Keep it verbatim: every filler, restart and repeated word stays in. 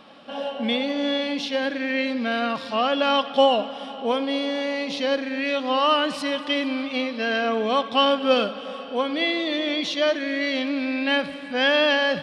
من شر ما خلق ومن شر غاسق إذا وقب ومن شر النفاث